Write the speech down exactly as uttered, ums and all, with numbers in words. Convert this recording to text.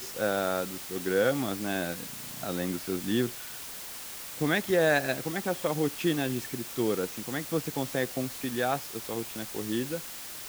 uh, dos programas, né, além dos seus livros. Como é que é, como é que é a sua rotina de escritora, assim? Como é que você consegue conciliar a sua rotina corrida